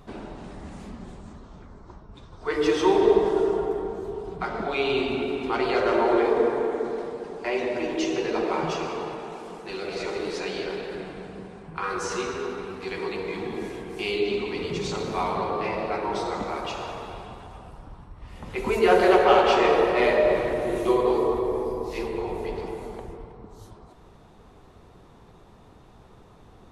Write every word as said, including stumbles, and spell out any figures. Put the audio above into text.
Quel Gesù a cui Maria dà nome è il principe della pace nella visione di Isaia. Anzi, diremo di più, egli, come dice San Paolo, è la nostra pace. E quindi anche la pace è un dono e un compito.